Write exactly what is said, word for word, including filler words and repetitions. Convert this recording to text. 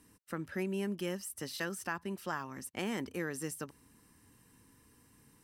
From premium gifts to show-stopping flowers and irresistible